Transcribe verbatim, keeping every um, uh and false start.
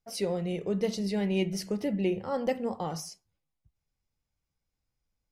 azzjoni u d-deċiżjonijiet diskutibbli għandek nuqqas.